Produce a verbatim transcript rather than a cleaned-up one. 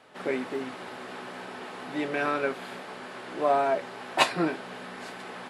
creepy. The amount of like